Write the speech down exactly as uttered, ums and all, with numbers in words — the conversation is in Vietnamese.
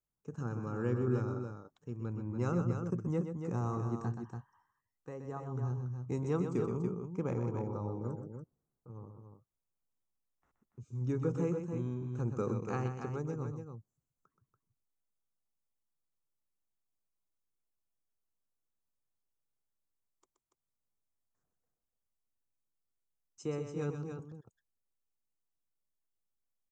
Cái thời mà regular thì mình nhớ là mình thích nhất ờ, gì ta Taeyong ha, cái nhóm trưởng, cái bạn mà ngầu ngầu đó. Ờ. Dương có thấy ừm, thần tượng ai trong đó nhất không? Che Hyun.